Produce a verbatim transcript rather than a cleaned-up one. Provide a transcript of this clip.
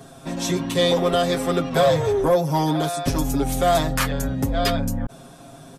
She came when I hit from the back. Roll home, that's the truth and the fact.